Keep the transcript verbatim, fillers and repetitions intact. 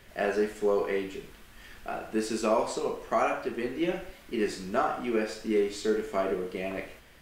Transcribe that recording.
as a flow agent. Uh, this is also a product of India. It is not U S D A certified organic.